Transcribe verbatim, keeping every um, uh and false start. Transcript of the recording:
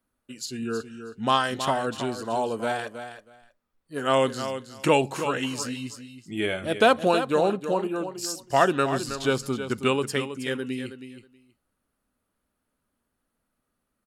so your mind charges and all of that. You know, just, just go crazy. crazy. Yeah. At that point, the only point of your party members is just to debilitate the enemy.